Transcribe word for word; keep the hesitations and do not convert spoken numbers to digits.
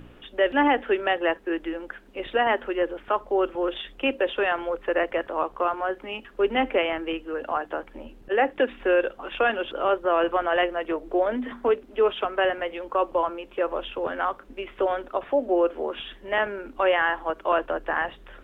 De lehet, hogy meglepődünk, és lehet, hogy ez a szakorvos képes olyan módszereket alkalmazni, hogy ne kelljen végül altatni. Legtöbbször sajnos azzal van a legnagyobb gond, hogy gyorsan belemegyünk abba, amit javasolnak, viszont a fogorvos nem ajánlhat altatást